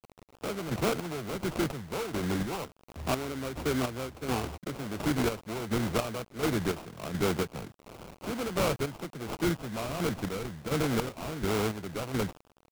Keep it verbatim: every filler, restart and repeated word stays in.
President Clinton will register to vote in New York. I want to make sure my vote counts. This is the C B S World News Roundup Late Edition. I'm Bill Whitney. Cuban Americans took to the streets of Miami today, venting their anger over the government's